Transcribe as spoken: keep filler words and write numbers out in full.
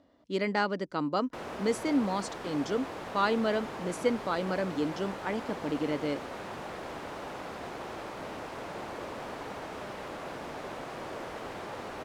இரண்டாவது கம்பம் mizzen mast என்றும், பாய்மரம் மிஸ்ஸென் பாய்மரம் என்றும் அழைக்கப்படுகிறது.